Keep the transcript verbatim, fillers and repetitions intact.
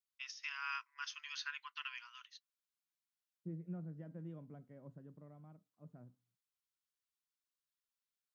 que sea más universal en cuanto a navegadores. Sí, sí, no sé, ya te digo, en plan que, o sea, yo programar, o sea,